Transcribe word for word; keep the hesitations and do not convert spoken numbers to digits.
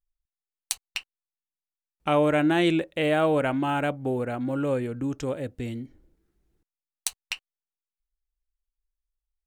Aora Nile e aora ma rabora moloyo duto e piny.